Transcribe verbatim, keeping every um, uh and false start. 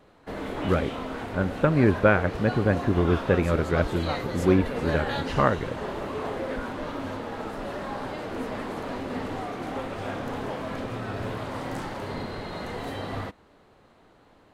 Right. And some years back, Metro Vancouver was setting out aggressive waste reduction targets.